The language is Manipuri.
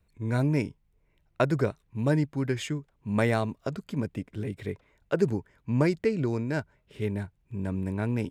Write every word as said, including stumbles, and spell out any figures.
ꯉꯥꯡꯅꯩ ꯑꯗꯨꯒ ꯃꯅꯤꯄꯨꯔꯗꯁꯨ ꯃꯌꯥꯝ ꯑꯗꯨꯛꯀꯤ ꯃꯇꯤꯛ ꯂꯩꯈ꯭ꯔꯦ ꯑꯗꯨꯕꯨ ꯃꯩꯇꯩꯂꯣꯟꯅ ꯍꯦꯟꯅ ꯅꯝꯅ ꯉꯥꯡꯅꯩ꯫